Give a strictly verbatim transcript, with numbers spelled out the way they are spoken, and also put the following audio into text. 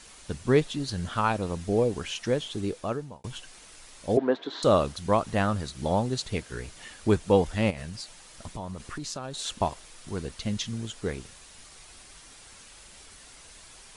The breeches and hide of the boy were stretched to the uttermost. Old Mister Suggs brought down his longest hickory, with both hands, upon the precise spot where the tension was greatest.